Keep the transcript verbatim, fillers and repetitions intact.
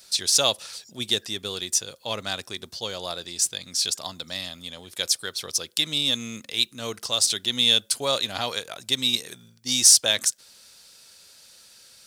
yourself, we get the ability to automatically deploy a lot of these things just on demand. You know, we've got scripts where it's like, give me an eight node cluster, give me a twelve, you know, how, give me these specs.